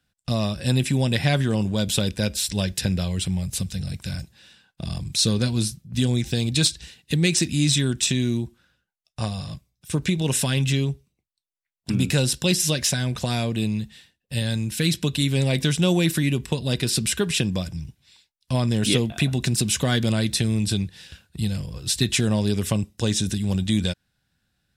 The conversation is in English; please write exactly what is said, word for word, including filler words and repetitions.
Uh, and if you want to have your own website, that's like ten dollars a month, something like that. Um, so that was the only thing. It just, it makes it easier to, uh, for people to find you mm-hmm. because places like SoundCloud and, and Facebook, even like, there's no way for you to put like a subscription button on there yeah. so people can subscribe on iTunes and, you know, Stitcher and all the other fun places that you want to do that.